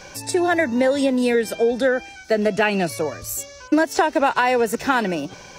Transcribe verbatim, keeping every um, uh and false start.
It's two hundred million years older than the dinosaurs. Let's talk about Iowa's economy.